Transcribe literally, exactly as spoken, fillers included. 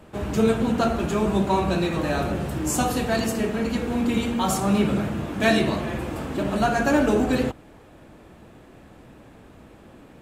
जो मैं उन तक पहुँचाऊँ वो काम करने को तैयार हूँ। सबसे पहली स्टेटमेंट कि उनके लिए आसानी बनाए। पहली बात, जब अल्लाह कहता है ना लोगों के लिए